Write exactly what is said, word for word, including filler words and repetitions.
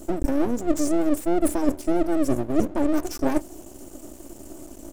pounds, which is around four to five kilograms of weight, but I'm not trying.